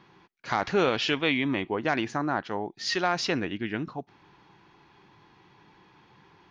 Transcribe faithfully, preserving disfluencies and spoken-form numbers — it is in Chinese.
卡特是位于美国亚利桑那州希拉县的一个人口普查指定地区。